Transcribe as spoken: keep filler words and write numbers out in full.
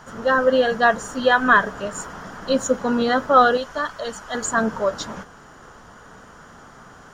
Gabriel García Márquez y su comida favorita es el sancocho.